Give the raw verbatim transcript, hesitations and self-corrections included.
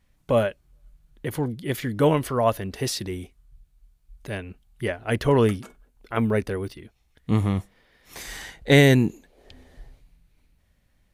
But if we're if you're going for authenticity, then yeah, I totally, I'm right there with you. Mm-hmm. And